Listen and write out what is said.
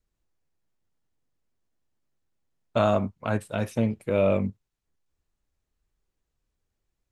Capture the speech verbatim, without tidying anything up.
Um, I I think um,